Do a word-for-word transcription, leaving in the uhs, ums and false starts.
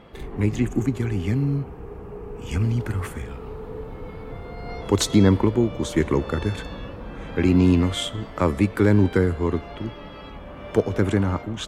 Nejdřív uviděli jen jemný profil. Pod stínem klobouku světlou kadeř, linií nosu a vyklenutého rtu, pootevřená ústa.